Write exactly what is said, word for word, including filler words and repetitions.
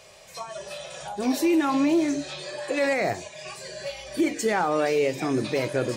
Don't see no men. Look at that. Get y'all ass on the back of the